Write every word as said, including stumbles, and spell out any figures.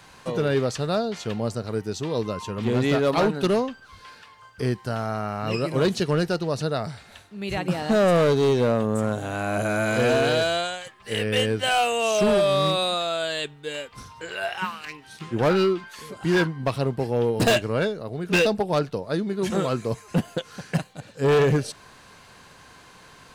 Zuten ari bazara, xeromagazta jarraitezu, hau da, xeromagazta outro, eta orain txe konektatu bazara. Miraria da. Jodido, igual piden bajar un poco el micro, ¿eh? Algún micro está un poco alto, hay un micro un poco alto. Eh...